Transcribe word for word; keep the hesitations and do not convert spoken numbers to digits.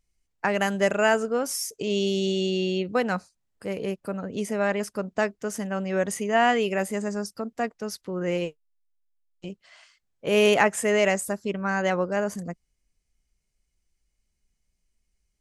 a grandes rasgos y bueno, que, eh, cono- hice varios contactos en la universidad y gracias a esos contactos pude eh, acceder a esta firma de abogados en la